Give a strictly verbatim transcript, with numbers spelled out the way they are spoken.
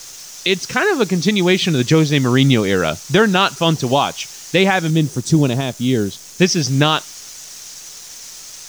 it's kind of a continuation of the Jose Mourinho era. They're not fun to watch. They haven't been for two and a half years. This is not